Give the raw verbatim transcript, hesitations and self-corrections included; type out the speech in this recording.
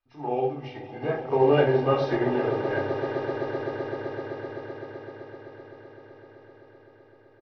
oldu bir şekilde. Onu en azından sevindim.